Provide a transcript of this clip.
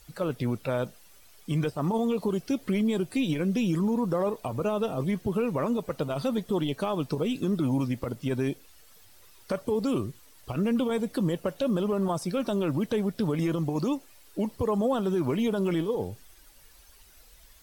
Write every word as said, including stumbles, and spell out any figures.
கலட்டிவிட்டார். இந்த சம்பவங்கள் குறித்து பிரீமியருக்கு இரண்டு இருநூறு டாலர் அபராத அறிவிப்புகள் வழங்கப்பட்டதாக விக்டோரிய காவல்துறை இன்று உறுதிப்படுத்தியது. தற்போது பன்னெண்டு வயதுக்கு மேற்பட்ட மெல்பர்ன் வாசிகள் தங்கள் வீட்டை விட்டு வெளியேறும் போது உட்புறமோ அல்லது வெளியிடங்களிலோ